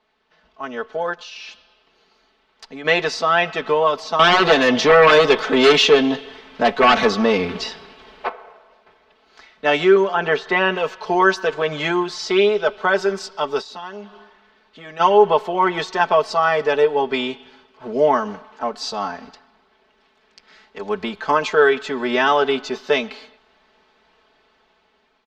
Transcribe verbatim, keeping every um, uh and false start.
on your porch. You may decide to go outside and enjoy the creation that God has made. Now you understand, of course, that when you see the presence of the sun, you know before you step outside that it will be warm outside. It would be contrary to reality to think